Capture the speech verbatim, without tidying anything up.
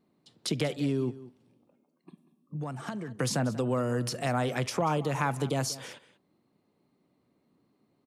to get you one hundred percent of the words, and I, I try to have the guests